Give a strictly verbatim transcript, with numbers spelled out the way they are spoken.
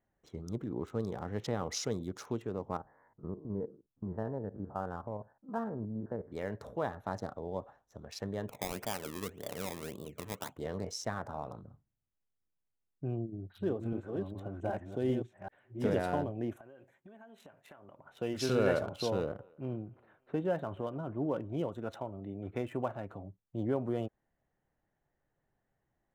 题。你比如说，你要是这样瞬移出去的话，你你你在那个地方，然后万一被别人突然发现，哦，怎么身边突然站了一个人呀？你你不是把别人给吓到了吗？嗯，是有这个可能存在，所以这个超能力，反正因为它是想象的嘛，所以就是在想说，嗯，所以就在想说，那如果你有这个超能力，你可以去外太空，你愿不愿意？